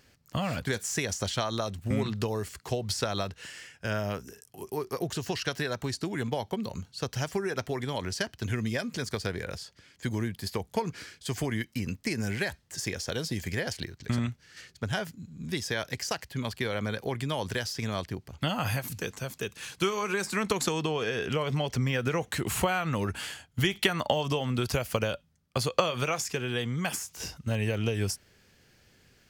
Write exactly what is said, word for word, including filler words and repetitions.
Right. Du vet, caesarsallad, Waldorf, Cobb-sallad. Eh, och, och också forskat reda på historien bakom dem. Så att här får du reda på originalrecepten, hur de egentligen ska serveras. För går du ut i Stockholm så får du ju inte in en rätt Caesar, den ser ju för gräslig ut. Liksom. Mm. Men här visar jag exakt hur man ska göra med originaldressingen och alltihopa. Ja, häftigt, häftigt. Du har rest runt också och då eh, lagat mat med rockstjärnor. Vilken av dem du träffade alltså, överraskade dig mest när det gällde just